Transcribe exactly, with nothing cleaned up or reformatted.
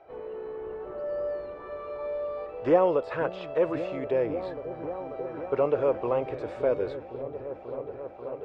The owlets hatch every few days, but under her blanket of feathers,